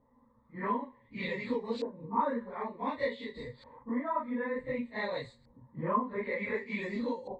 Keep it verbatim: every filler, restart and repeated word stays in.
You know? Y le dijo Bush a mi madre, I don't want that shit there. Read off United States allies. You know? Like, y, le, y le dijo,